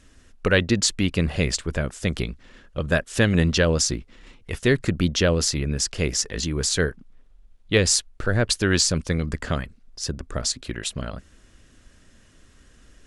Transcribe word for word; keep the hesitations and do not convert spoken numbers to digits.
But I did speak in haste without thinking of that feminine jealousy, if there could be jealousy in this case, as you assert. Yes, perhaps there is something of the kind, said the prosecutor, smiling.